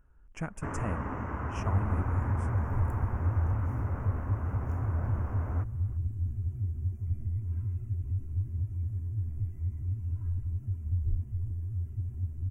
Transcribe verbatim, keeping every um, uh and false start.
Chapter ten. Shy Neighbourhoods.